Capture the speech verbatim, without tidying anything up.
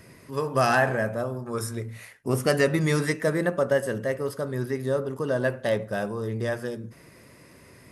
वो बाहर रहता है वो मोस्टली। उसका जब भी म्यूजिक का भी ना पता चलता है कि उसका म्यूजिक जो है बिल्कुल अलग टाइप का है, वो इंडिया से